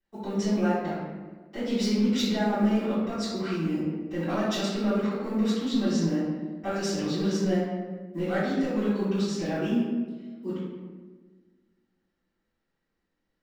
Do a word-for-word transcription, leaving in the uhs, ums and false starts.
koncem léta. Teď v zimě přidáváme jen odpad z kuchyně, ten ale často na vrchu kompostu zmrzne, pak zase rozmrzne. Nevadí to, bude kompost zdravý?